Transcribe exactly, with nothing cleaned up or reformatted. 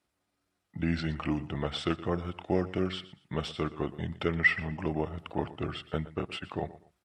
These include the MasterCard headquarters, MasterCard International Global Headquarters, and PepsiCo.